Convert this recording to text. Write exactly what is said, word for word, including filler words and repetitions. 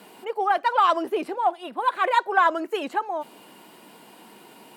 นี่กูเลยต้องรอมึงสี่ชั่วโมงอีกเพราะว่าคราวที่แล้วกูรอมึงสี่ชั่วโมง